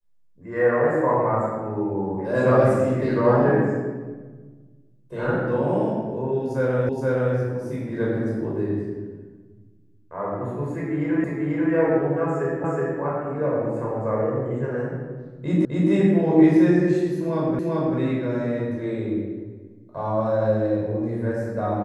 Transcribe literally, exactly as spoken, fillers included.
E heróis formados por Heróis que somente têm dom, Rogers. têm o Hã? dom, ou os heróis, os heróis conseguiram aqueles poderes? Alguns conseguiram e alguns nasceram com aquilo. Alguns são os alienígenas, né? E tipo, e se existisse uma, bri- uma briga entre a, eh, o universo da